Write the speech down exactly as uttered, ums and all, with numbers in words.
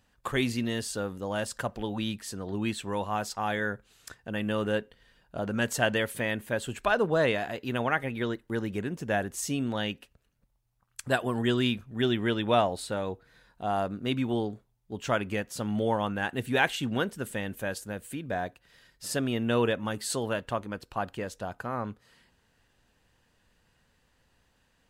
craziness of the last couple of weeks and the Luis Rojas hire. And I know that uh, the Mets had their fan fest, which, by the way, I, you know, we're not going to really, really get into that. It seemed like that went really, really, really well. So um, maybe we'll we'll try to get some more on that. And if you actually went to the fan fest and have feedback, send me a note at Mike Silva at talking mets podcast dot com.